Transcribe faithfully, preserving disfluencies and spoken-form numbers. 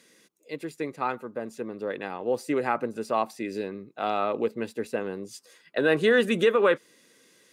interesting time for Ben Simmons right now. We'll see what happens this offseason uh, with Mister Simmons. And then here's the giveaway.